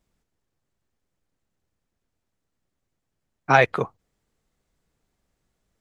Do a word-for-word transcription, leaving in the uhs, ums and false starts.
Ah, ecco.